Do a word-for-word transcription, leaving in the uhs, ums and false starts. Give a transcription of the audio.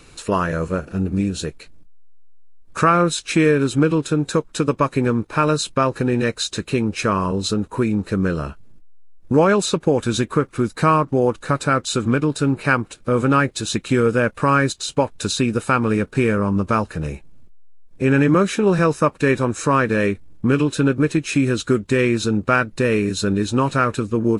flyover and music. Crowds cheered as Middleton took to the Buckingham Palace balcony next to King Charles and Queen Camilla. Royal supporters equipped with cardboard cutouts of Middleton camped overnight to secure their prized spot to see the family appear on the balcony. In an emotional health update on Friday, Middleton admitted she has good days and bad days and is not out of the woods